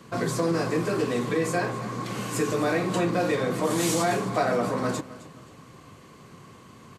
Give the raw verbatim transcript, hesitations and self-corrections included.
La persona dentro de la empresa se tomará en cuenta de forma igual para la formación.